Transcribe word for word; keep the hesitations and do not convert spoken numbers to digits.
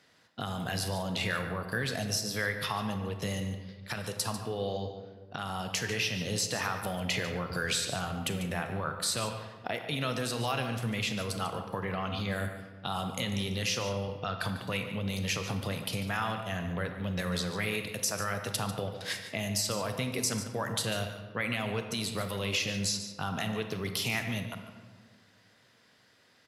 um, as volunteer workers. And this is very common within kind of the temple uh, tradition, is to have volunteer workers um, doing that work. So, I, you know, there's a lot of information that was not reported on here um, in the initial uh, complaint, when the initial complaint came out, and where, when there was a raid, et cetera, at the temple. And so I think it's important to, right now, with these revelations um, and with the recantment